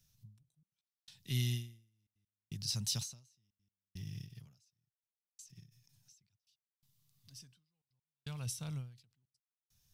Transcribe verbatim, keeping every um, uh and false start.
beaucoup. Et, et de sentir ça, c'est, et voilà, c'est, c'est, c'est gratifiant. Et c'est toujours d'ailleurs la salle avec la plus grosse.